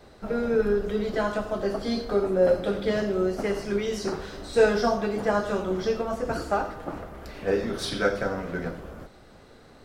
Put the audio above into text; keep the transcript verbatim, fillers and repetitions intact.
Un peu de littérature fantastique comme euh, Tolkien ou C S Lewis, ce genre de littérature. Donc j'ai commencé par ça. Et Ursula K. Le Guin.